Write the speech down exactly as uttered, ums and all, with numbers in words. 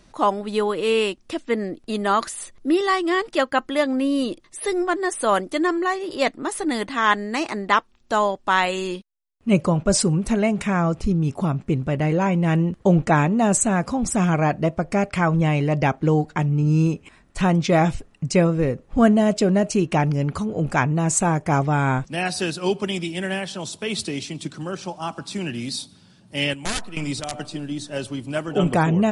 ของ วี โอ เอ Kevin Enox มีรายงานเกี่ยวกับเรื่องนี้ซึ่งวรรณสอนจะนำรายละเอียดมาเสนอทานในอันดับต่อไปในกองประสุมแถลงข่าวที่มีความเป็นไปได้หลายนั้นองค์การ NASA ของสหรัฐได้ประกาศข่าวใหญ่ระดับโลกอันนี้ท่าน Jeff David หัวหน้าเจ้าหน้าที่การเงินขององค์การ NASA กล่าวว่า NASA is opening the International Space Station to commercial opportunities and marketing these opportunities as we've never done before องค์การ